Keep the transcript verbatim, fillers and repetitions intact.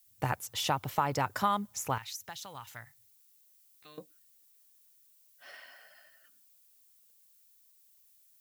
That's shopify.com slash special offer.